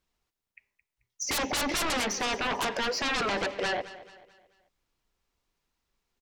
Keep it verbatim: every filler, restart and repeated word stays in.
Se encuentra amenazado a causa de la depredar.